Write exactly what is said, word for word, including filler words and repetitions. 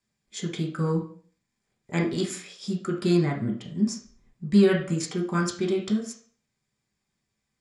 should he go? And if he could gain admittance, beard these two conspirators?